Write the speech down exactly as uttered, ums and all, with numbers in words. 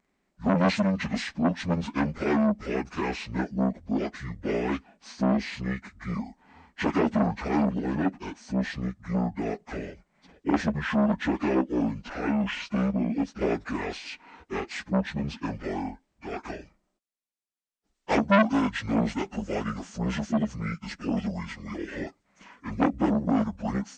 You're listening to the Sportsman's Empire Podcast Network, brought to you by Full Sneak Gear. Check out their entire lineup at full sneak gear dot com. Also be sure to check out our entire stable of podcasts at sportsmans empire dot com. Outdoor Edge knows that providing a freezer full of meat is part of the reason we all hunt. And what better way to bring it